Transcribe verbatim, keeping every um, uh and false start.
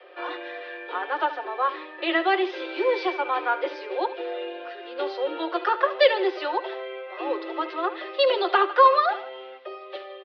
あなた様は選ばれし勇者様なんですよ。国の存亡がかかってるんですよ。魔王討伐は、姫の奪還は。